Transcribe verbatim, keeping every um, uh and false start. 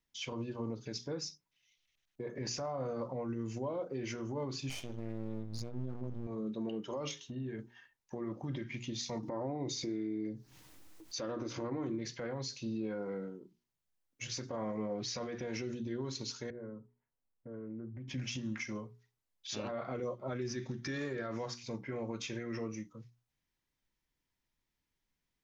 survivre notre espèce. Et, et ça, euh, on le voit, et je vois aussi chez des amis à moi dans, dans mon entourage qui, pour le coup, depuis qu'ils sont parents, c'est, ça a l'air d'être vraiment une expérience qui, euh, je sais pas, si ça avait été un jeu vidéo, ce serait euh, euh, le but ultime, tu vois. Mmh. À, à, leur, à les écouter et à voir ce qu'ils ont pu en retirer aujourd'hui, quoi.